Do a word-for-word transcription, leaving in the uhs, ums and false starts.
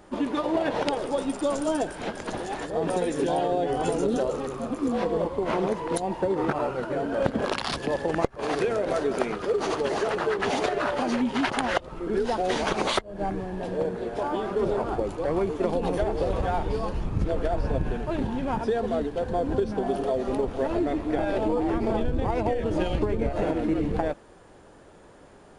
You've got left, that's what you've got left. I'm taking Charlie. I'm taking Zero magazine. Wait for the whole gas. No gas left in it. See, I'm my, my pistol doesn't hold enough for enough gas. I hold the spring.